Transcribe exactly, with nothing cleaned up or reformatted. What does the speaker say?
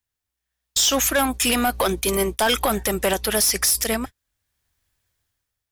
Sufre un clima continental con temperaturas extremas.